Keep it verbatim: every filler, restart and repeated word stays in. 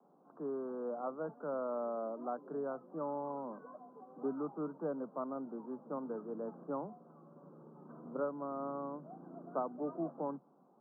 qu'avec euh, la création de l'autorité indépendante de gestion des élections, vraiment, ça a beaucoup compté.